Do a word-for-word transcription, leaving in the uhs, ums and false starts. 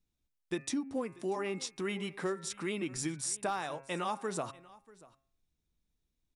The two point four inch three D curved screen exudes style and offers a